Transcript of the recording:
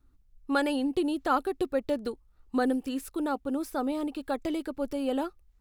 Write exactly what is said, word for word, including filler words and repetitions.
మన ఇంటిని తాకట్టు పెట్టొద్దు. మనం తీసుకున్న అప్పును సమయానికి కట్టలేకపోతే ఎలా?